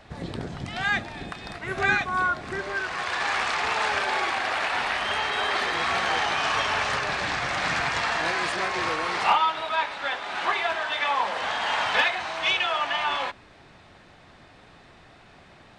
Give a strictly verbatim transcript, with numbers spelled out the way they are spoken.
On the backstretch, three hundred to go. D'Agostino now.